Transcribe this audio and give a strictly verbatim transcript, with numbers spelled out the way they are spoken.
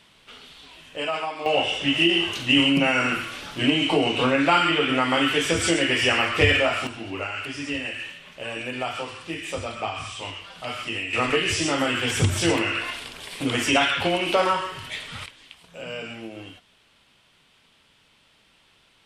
Eravamo ospiti di un, di un incontro nell'ambito di una manifestazione che si chiama Terra Futura, che si tiene eh, nella Fortezza d'Abbasso a Firenze. Una bellissima manifestazione dove si raccontano ehm,